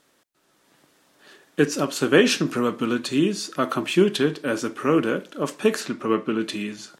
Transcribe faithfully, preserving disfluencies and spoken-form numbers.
Its observation probabilities are computed as a product of pixel probabilities.